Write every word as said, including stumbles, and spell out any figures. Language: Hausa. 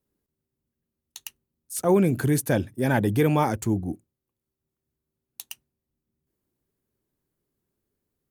Tsaunin Crystal yana da girma a Togo.